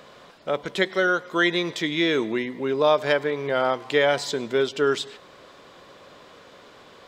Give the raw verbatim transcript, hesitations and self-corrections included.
A particular greeting to you. We, we love having uh, guests and visitors